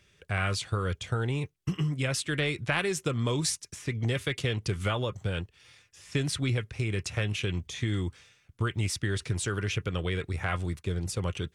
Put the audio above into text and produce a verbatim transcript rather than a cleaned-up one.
as her attorney yesterday. That is the most significant development since we have paid attention to Britney Spears' conservatorship in the way that we have. We've given so much